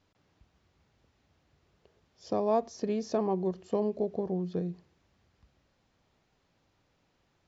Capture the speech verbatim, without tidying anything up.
салат с рисом огурцом кукурузой